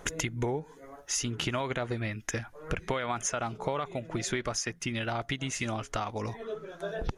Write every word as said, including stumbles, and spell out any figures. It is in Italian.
Thibaut si inchinò gravemente, per poi avanzare ancora con quei suoi passettini rapidi sino al tavolo.